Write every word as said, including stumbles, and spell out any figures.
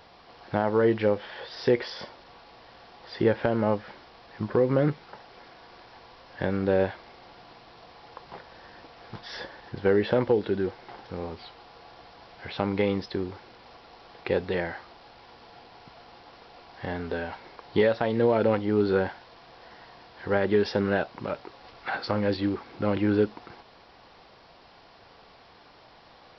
an average of six C F M of improvement, and uh, it's, it's very simple to do. So it's, there's some gains to get there. And uh, yes, I know I don't use a radius inlet, but as long as you don't use it,